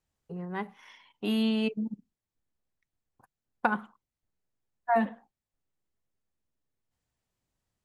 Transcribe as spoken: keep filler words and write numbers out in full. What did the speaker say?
né? E pá, é.